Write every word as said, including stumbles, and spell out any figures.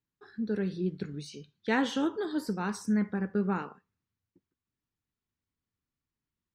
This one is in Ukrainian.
Дорогі друзі, я жодного з вас не перебивала.